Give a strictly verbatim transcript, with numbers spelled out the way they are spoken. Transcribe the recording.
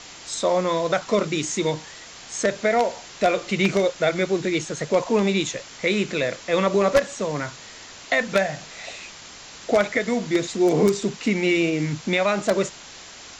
Sono d'accordissimo. Se però, te lo, ti dico dal mio punto di vista, se qualcuno mi dice che Hitler è una buona persona, e beh, qualche dubbio su, su chi mi, mi avanza questo